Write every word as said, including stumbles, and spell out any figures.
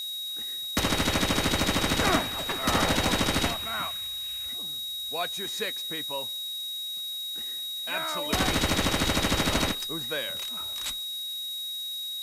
Watch your six, people. Absolutely. Who's there?